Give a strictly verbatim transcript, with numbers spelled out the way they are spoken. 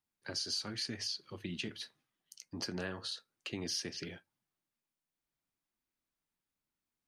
as the Sosis of Egypt, and to Nous, king of Scythia.